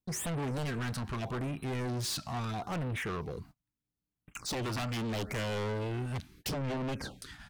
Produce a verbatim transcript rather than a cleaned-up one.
single unit rental property is uh, uninsurable. So does that mean like a two unit?